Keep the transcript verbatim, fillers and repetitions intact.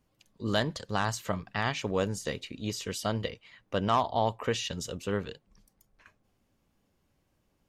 Lent lasts from Ash Wednesday to Easter Sunday, but not all Christians observe it.